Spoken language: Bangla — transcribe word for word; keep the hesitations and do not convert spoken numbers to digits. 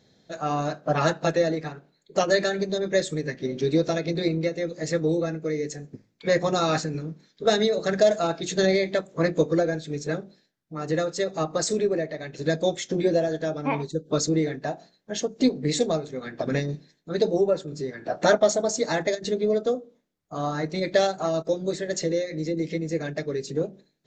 আহ রাহাত ফাতে আলি খান। তো তাদের গান কিন্তু আমি প্রায় শুনে থাকি, যদিও তারা কিন্তু ইন্ডিয়াতে এসে বহু গান করে গেছেন, তবে এখনো আসেন না। তবে আমি ওখানকার আহ, কিছুদিন আগে একটা অনেক পপুলার গান শুনেছিলাম, আহ, যেটা হচ্ছে আহ, পাসুরি বলে একটা গান, যেটা কোক স্টুডিও দ্বারা যেটা বানানো হ্যাঁ। হয়েছিল পাসুরি গানটা। আর সত্যি ভীষণ ভালো ছিল গানটা, মানে আমি তো বহুবার শুনছি এই গানটা। তার পাশাপাশি আরেকটা গান ছিল কি বলতো, আই থিঙ্ক একটা আহ, কম বয়সের একটা ছেলে নিজে লিখে নিজে গানটা করেছিল।